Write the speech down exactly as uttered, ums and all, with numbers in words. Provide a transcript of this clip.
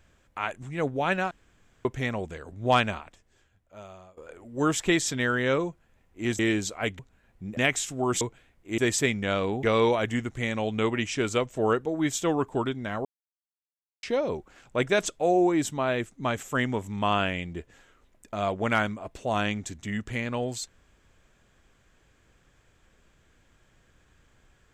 I, you know, why not a panel there? Why not? Uh, worst case scenario is is I next worst is they say no, go. I do the panel. Nobody shows up for it, but we've still recorded an hour show. Like that's always my my frame of mind uh, when I'm applying to do panels.